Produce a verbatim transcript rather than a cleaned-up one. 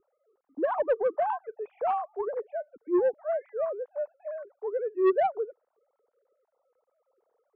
Now that we're back at the shop, we're going to check the fuel pressure on this S ten. We're going to do that with